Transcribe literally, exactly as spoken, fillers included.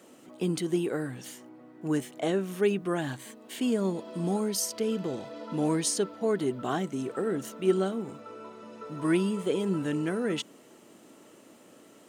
into the earth. With every breath, feel more stable, more supported by the earth below. Breathe in the nourishment